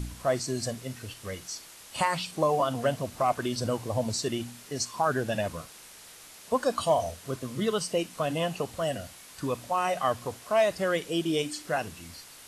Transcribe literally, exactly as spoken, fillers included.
prices and interest rates. Cash flow on rental properties in Oklahoma City is harder than ever. Book a call with the Real Estate Financial Planner to apply our proprietary eighty-eight strategies